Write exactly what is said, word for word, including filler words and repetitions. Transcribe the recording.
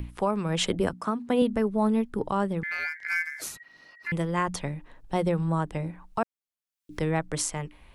Former should be accompanied by one or two other, and the latter by their mother or to represent